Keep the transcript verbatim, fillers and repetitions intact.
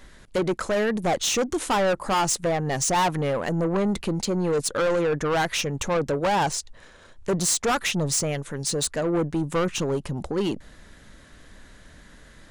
They declared that should the fire cross Van Ness Avenue and the wind continue its earlier direction toward the west, the destruction of San Francisco would be virtually complete.